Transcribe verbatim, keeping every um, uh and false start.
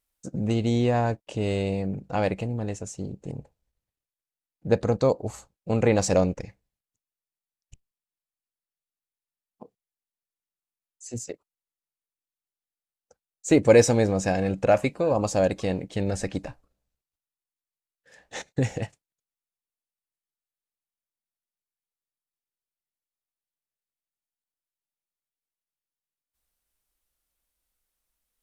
Diría que... A ver, ¿qué animal es así? Tin- De pronto, uf, un rinoceronte. Sí, sí. Sí, por eso mismo, o sea, en el tráfico vamos a ver quién, quién no se quita.